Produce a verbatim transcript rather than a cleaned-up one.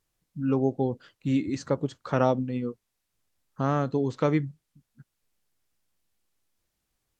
लोगों को कि इसका कुछ खराब नहीं हो। हाँ तो उसका भी।